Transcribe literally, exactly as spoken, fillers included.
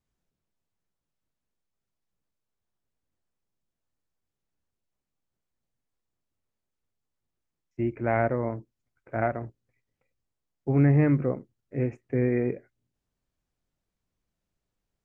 Sí, claro, claro. Un ejemplo, este,